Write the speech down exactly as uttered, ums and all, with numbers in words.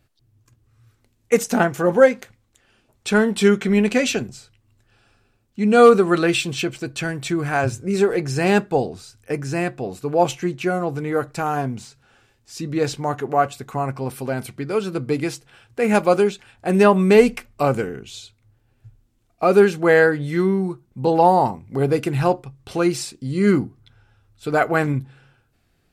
It's time for a break. Turn two Communications. You know the relationships that Turn two has. These are examples. Examples. The Wall Street Journal, the New York Times, C B S Market Watch, the Chronicle of Philanthropy. Those are the biggest. They have others, and they'll make others. Others where you belong, where they can help place you. So that when